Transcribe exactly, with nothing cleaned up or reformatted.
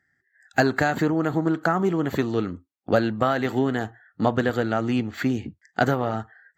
அல் காஃபிரூன ஹுமுல் காமிலூன fill ظுல்ம் வல் பாலிகூன மப்லகல் அலீம் ஃபீஹ். அதுவா